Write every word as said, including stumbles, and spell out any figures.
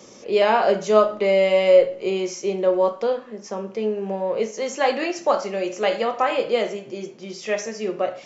Yeah, a job that is in the water. It's something more, it's it's like doing sports, you know it's like you're tired, yes, it, it distresses you, but